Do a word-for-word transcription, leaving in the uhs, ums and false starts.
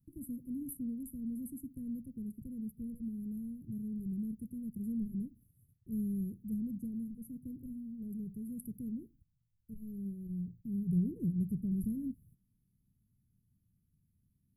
Pues en el estudio que estábamos necesitando, ¿te acuerdas que teníamos programada la, la reunión de marketing la otra semana? Eh, déjame ya mismo sacar las notas de este tema eh, y de una, lo que podamos adelantar.